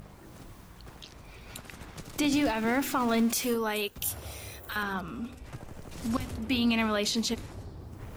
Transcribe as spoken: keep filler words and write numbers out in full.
Did you ever fall into like, um, with being in a relationship